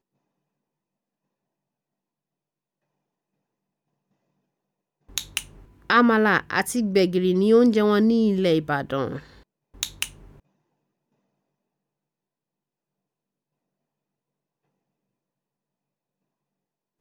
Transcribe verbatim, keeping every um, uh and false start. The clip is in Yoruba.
Àmàlà àti gbẹ̀gìrì ni oúnjẹ wọn ní ilẹ̀ Ìbàdàn.